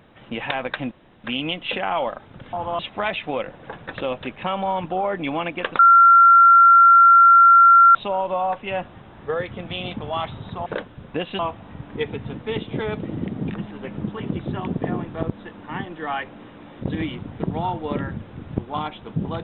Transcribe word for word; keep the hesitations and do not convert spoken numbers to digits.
you have a convenient shower. It's fresh water. So if you come on board and you want to get the salt off you, very convenient to wash the salt. This is, if it's a fish trip, this is a completely self-bailing boat sitting high and dry. So you use the raw water to wash the blood